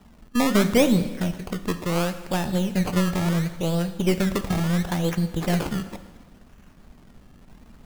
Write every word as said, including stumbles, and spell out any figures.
No, they didn't. I kicked the door flatly and threw down on the floor. He didn't pretend and tired and he doesn't.